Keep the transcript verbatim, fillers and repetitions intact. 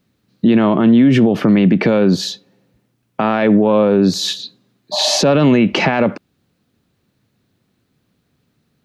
you know, unusual for me because I was suddenly catapulted